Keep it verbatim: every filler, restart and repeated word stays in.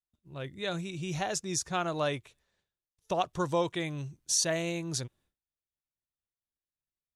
Like, you know, he, he has these kind of like thought-provoking sayings and